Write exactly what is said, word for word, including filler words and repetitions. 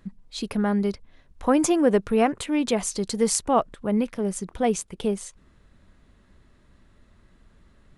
she commanded, pointing with a peremptory gesture to the spot where Nicholas had placed the kiss.